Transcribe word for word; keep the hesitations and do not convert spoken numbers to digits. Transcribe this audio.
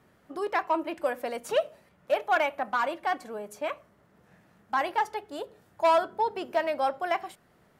দুইটা কমপ্লিট করে ফেলেছি। এরপরে একটা বাড়ির কাজ রয়েছে। বাড়ির কাজটা কি? কল্প বিজ্ঞানের গল্প লেখা